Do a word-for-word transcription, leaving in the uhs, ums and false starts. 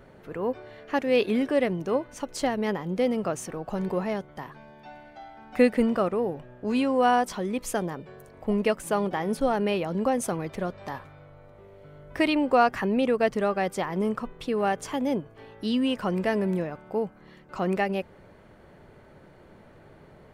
으로 하루에 일 그램도 섭취하면 안 되는 것으로 권고하였다. 그 근거로 우유와 전립선암, 공격성 난소암의 연관성을 들었다. 크림과 감미료가 들어가지 않은 커피와 차는 이 위 건강음료였고 건강에